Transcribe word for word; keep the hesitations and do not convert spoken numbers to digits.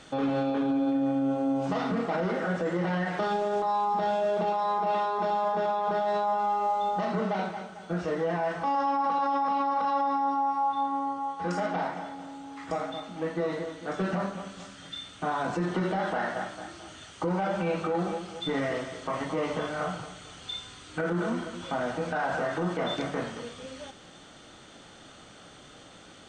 Bắc thứ bảy ở Sài Gòn này, Bắc thứ năm ở Sài Gòn. Thưa các bạn, phần lên dây là kết thúc. À, xin chúc các bạn cố gắng nghiên cứu về phần lên dây cho nó nó đúng và chúng ta sẽ bước vào chương trình.